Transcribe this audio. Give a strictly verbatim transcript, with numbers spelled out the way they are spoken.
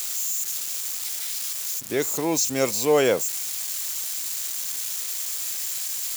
Бехруз Мерзоев.